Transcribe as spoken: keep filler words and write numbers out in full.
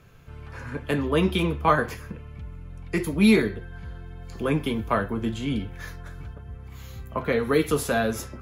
And Linking Park. It's weird. Linking Park with a G. Okay, Rachel says,